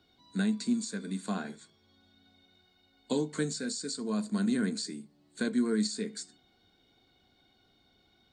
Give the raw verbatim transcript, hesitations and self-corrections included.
nineteen seventy-five. O Princess Sisawath Maniringsi, February sixth,